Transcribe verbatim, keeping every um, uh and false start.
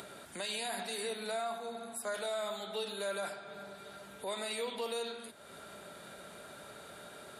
من يهده الله فلا مضل له ومن يضلل